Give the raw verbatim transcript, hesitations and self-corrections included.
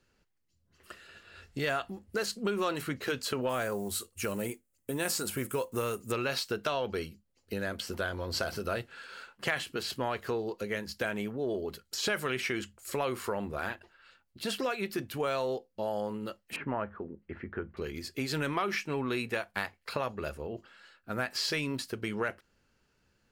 Yeah, let's move on if we could to Wales, Johnny. In essence, we've got the, the Leicester Derby in Amsterdam on Saturday. Kasper Schmeichel against Danny Ward. Several issues flow from that. Just like you to dwell on Schmeichel, if you could, please. He's an emotional leader at club level, and that seems to be rep.